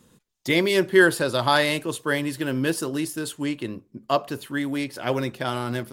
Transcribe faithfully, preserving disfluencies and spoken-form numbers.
Dameon Pierce has a high ankle sprain. He's going to miss at least this week and up to three weeks. I wouldn't count on him for